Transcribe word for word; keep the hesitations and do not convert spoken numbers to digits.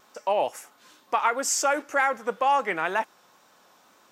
off. But I was so proud of the bargain, I left